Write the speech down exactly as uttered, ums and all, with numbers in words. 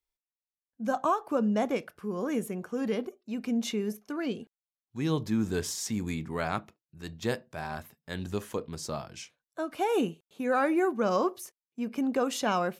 The Aquamedic pool is included. You can choose three. We'll do the seaweed wrap, the jet bath, and the foot massage. Okay, here are your robes. You can go shower